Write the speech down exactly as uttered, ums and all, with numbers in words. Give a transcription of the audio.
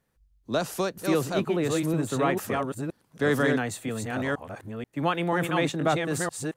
Left foot feels equally as smooth as the right foot. Very, very nice feeling down here. If you want any more information about this